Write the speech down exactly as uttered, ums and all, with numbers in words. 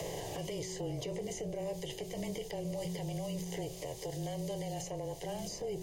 Adesso il giovane sembrava perfettamente calmo e camminò in fretta, tornando nella sala da pranzo e